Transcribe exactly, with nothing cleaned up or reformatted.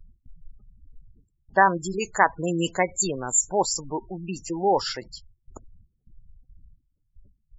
Там деликатный никотина, способы убить лошадь.